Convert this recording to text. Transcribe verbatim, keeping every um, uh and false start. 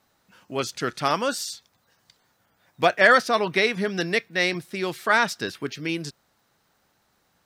was Tertamus, but Aristotle gave him the nickname Theophrastus, which means